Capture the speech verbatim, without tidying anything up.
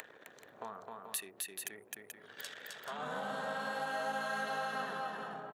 One, two, two, three, three. Ah.